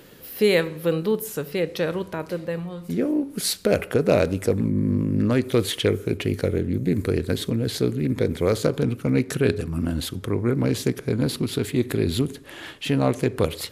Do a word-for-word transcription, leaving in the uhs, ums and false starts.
fie vândut, să fie cerut atât de mult? Eu sper că da, adică noi toți cei care îl iubim pe Enescu ne săduim pentru asta, pentru că noi credem în Enescu. Problema este că Enescu să fie crezut și în alte părți.